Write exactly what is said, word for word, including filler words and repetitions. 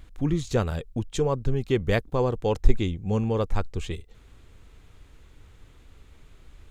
police জানায়, উচ্চ মাধ্যমিকে ব্যাক পাওয়ার পর থেকেই মনমরা থাকত সে